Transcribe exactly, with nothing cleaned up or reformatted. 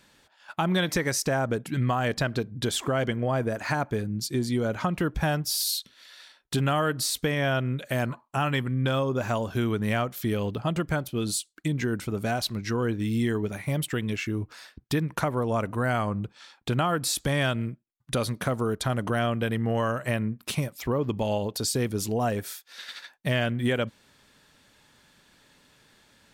I'm going to take a stab at my attempt at describing why that happens. Is you had Hunter Pence, Denard Span, and I don't even know the hell who in the outfield. Hunter Pence was injured for the vast majority of the year with a hamstring issue, didn't cover a lot of ground. Denard Span doesn't cover a ton of ground anymore and can't throw the ball to save his life. And you had a